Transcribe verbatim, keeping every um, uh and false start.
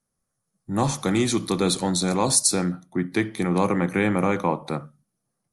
Nahka niisutades on see elastsem, kuid tekkinud arme kreemera ei kaota.